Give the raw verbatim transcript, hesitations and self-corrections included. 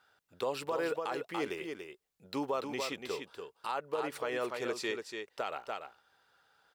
দশ বারের আইপিএলে দুবার নিষিদ্ধ, আটবারই ফাইনাল খেলেছে তারা।